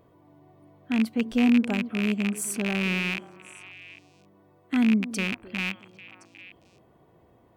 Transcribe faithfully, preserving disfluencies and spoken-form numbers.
And begin by breathing slowly and deeply.